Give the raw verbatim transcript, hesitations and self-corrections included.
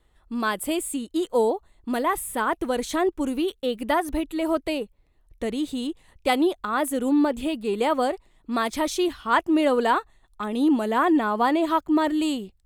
माझे सी ई ओ मला सात वर्षांपूर्वी एकदाच भेटले होते, तरीही त्यांनी आज रूममध्ये गेल्यावर माझ्याशी हात मिळवला आणि मला नावाने हाक मारली.